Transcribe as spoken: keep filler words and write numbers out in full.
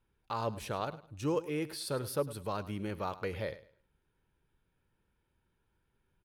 آبشار جو ایک سرسبز وادی میں واقع ہے